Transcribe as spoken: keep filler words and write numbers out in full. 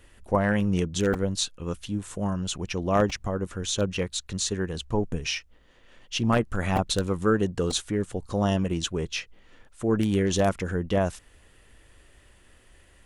requiring the observance of a few forms which a large part of her subjects considered as popish, she might perhaps have averted those fearful calamities which, forty years after her death,